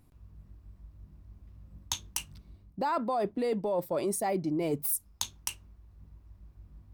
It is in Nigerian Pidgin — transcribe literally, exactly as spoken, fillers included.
dat boy play ball for inside the net.